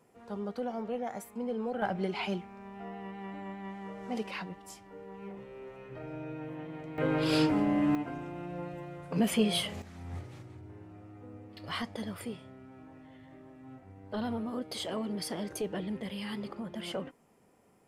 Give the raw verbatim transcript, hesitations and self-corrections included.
طب ما طول عمرنا قاسمين المر قبل الحلو. مالك يا حبيبتي؟ مفيش، وحتى لو فيه طالما ما قلتش اول ما سالت يبقى اللي مداريه عنك ما اقدرش اقوله.